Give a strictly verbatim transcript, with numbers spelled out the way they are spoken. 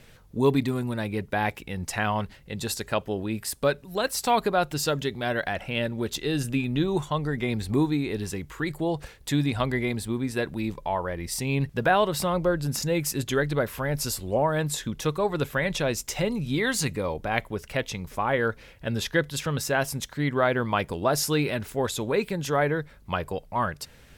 will be doing when I get back in town in just a couple of weeks. But let's talk about the subject matter at hand, which is the new Hunger Games movie. It is a prequel to the Hunger Games movies that we've already seen. The Ballad of Songbirds and Snakes is directed by Francis Lawrence, who took over the franchise ten years ago, back with Catching Fire, and the script is from Assassin's Creed writer Michael Leslie and Force Awakens writer Michael Arndt.